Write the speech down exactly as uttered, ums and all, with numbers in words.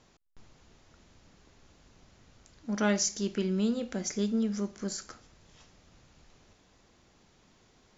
уральские пельмени последний выпуск